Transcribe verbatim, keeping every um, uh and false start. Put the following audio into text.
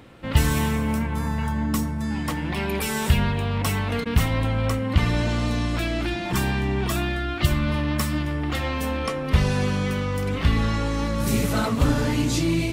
Viva Mãe de